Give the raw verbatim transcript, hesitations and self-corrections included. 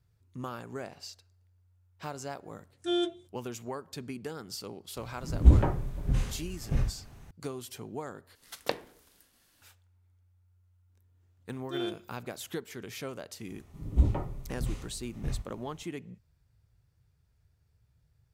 my rest. How does that work? Well, there's work to be done. So, so how does that work? Jesus goes to work. And we're going to, I've got scripture to show that to you as we proceed in this, but I want you to